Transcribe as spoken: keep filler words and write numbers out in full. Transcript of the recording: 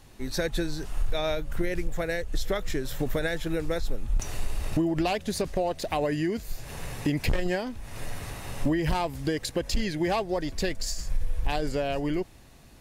such as uh, creating structures for financial investment. We would like to support our youth in Kenya. We have the expertise, we have what it takes as uh, we look